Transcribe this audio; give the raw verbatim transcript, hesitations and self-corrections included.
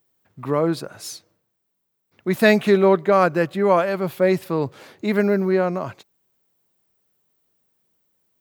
grows us. We thank you, Lord God, that you are ever faithful, even when we are not.